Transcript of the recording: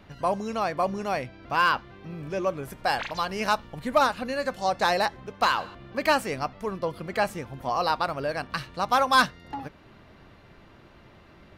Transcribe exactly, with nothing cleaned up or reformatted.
เบามือหน่อยเบามือหน่อยป้าบเลื่อนลดเหลือสิบแปดประมาณนี้ครับผมคิดว่าเท่านี้น่าจะพอใจแล้วหรือเปล่าไม่กล้าเสี่ยงครับพูดตรงๆคือไม่กล้าเสี่ยงผมขอเอาลาปัสออกมาเลยกันอ่ะลาปัสออกมา